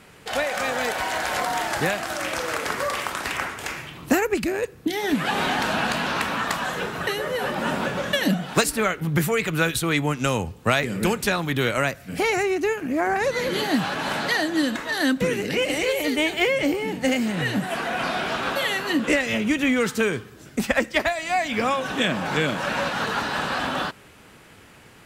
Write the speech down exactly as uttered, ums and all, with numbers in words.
Wait, wait, wait. Yeah. That'll be good. Yeah. Let's do our, before he comes out so he won't know, right? Yeah, right. Don't tell him we do it, all right? right. Hey, how you doing? You all right? Yeah. Yeah, yeah, yeah, yeah, yeah, you do yours too. Yeah, yeah, there you go. Yeah, yeah.